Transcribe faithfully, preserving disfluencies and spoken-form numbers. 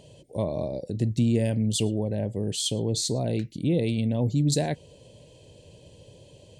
uh, the D Ms or whatever. So it's like, yeah, you know, he was act